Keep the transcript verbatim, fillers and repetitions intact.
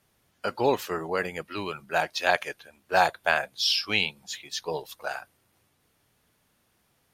A golfer wearing a blue and black jacket and black pants swings his golf club.